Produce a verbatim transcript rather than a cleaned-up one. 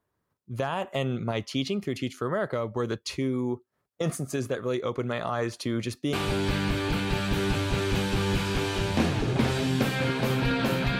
that and my teaching through Teach for America were the two instances that really opened my eyes to just being...